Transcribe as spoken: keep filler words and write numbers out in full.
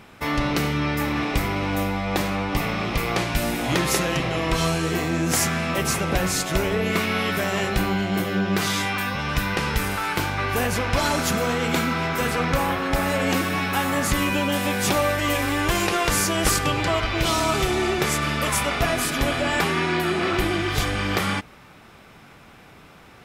You say noise, it's the best revenge. There's a right way, there's a wrong way, and there's even a Victorian legal system. But noise, it's the best revenge.